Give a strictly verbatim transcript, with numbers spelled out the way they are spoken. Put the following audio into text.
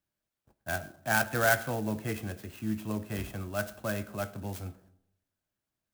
at, at their actual location. It's a huge location. Let's Play Collectibles and